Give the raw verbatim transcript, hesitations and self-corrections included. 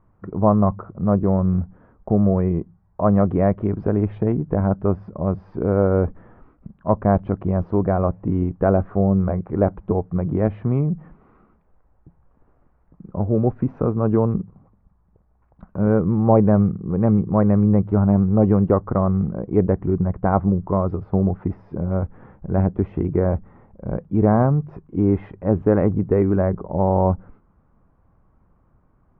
vannak nagyon komoly anyagi elképzelései, tehát az, az ö, akár csak ilyen szolgálati telefon, meg laptop, meg ilyesmi. A home office az nagyon ö, majdnem, nem majdnem mindenki, hanem nagyon gyakran érdeklődnek távmunka, azaz home office ö, lehetősége ö, iránt, és ezzel egyidejűleg a